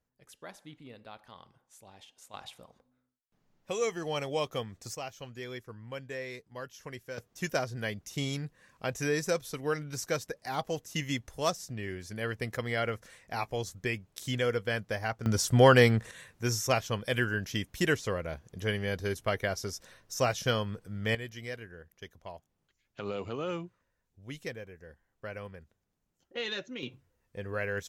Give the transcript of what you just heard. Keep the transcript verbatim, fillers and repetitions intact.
expressvpn.com slash slash film. Hello, everyone, and welcome to Slash Film Daily for Monday, March twenty-fifth, twenty nineteen. On today's episode, we're going to discuss the Apple T V Plus news and everything coming out of Apple's big keynote event that happened this morning. This is Slash Film Editor-in-Chief Peter Sciretta, and joining me on today's podcast is Slash Film Managing Editor Jacob Hall. Hello, hello. Weekend Editor Brad Oman. Hey, that's me. And writer